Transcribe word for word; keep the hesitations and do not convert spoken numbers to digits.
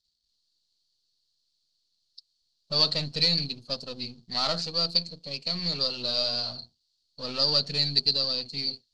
هو كان ترند الفترة دي، معرفش بقى فكرة هيكمل ولا ولا هو ترند كده وهيطير.